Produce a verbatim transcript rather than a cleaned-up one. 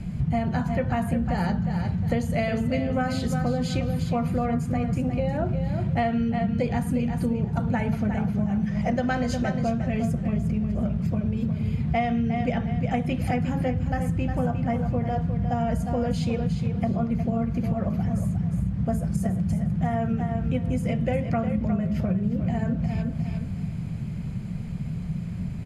And after passing that, there's a Windrush scholarship for Florence Nightingale. Um, they asked me to apply for that one. And the management were very supportive for, for me. Um, we, I think five hundred plus people applied for that uh, scholarship, and only forty-four of us was accepted. Um, it is a very proud moment for me. Um,